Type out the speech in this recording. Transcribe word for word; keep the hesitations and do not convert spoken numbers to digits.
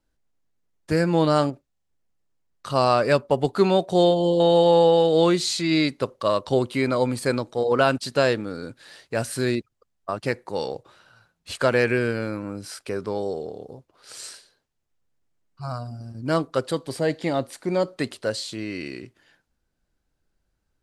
でもなんか、やっぱ僕もこう、美味しいとか高級なお店のこう、ランチタイム安いとか結構惹かれるんすけど、はい。なんかちょっと最近暑くなってきたし、